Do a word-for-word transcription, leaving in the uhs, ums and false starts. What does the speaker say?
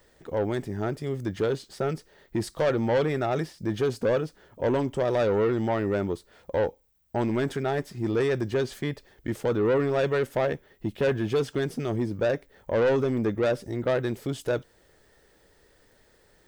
or went in hunting with the Just Sons. He escorted Molly and Alice, the Just daughters, along twilight or early morning rambles. Or on winter nights, he lay at the Just feet before the roaring library fire. He carried the Just grandson on his back, or rolled them in the grass and guarded footsteps.